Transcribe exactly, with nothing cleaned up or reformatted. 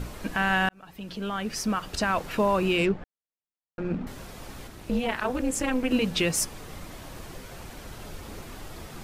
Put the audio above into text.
Um, I think your life's mapped out for you. Um, yeah, I wouldn't say I'm religious.